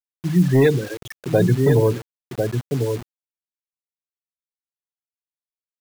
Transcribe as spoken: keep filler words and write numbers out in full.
viver, né? Dificuldade econômica. Dificuldade econômica.